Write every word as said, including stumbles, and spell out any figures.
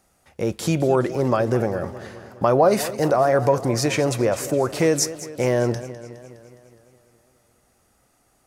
a keyboard in my living room. My wife and I are both musicians. We have four kids, and